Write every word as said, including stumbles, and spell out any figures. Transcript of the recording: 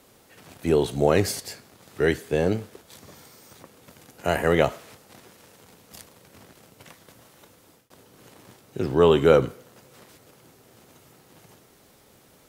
Feels moist, very thin. All right, here we go. It's really good.